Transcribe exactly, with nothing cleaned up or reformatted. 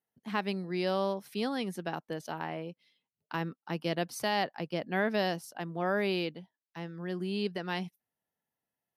having real feelings about this. I, I'm, I get upset. I get nervous. I'm worried. I'm relieved that my